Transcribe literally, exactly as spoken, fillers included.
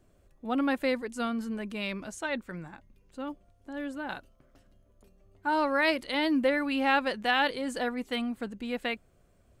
One of my favorite zones in the game aside from that. So, there's that. Alright, and there we have it. That is everything for the B F A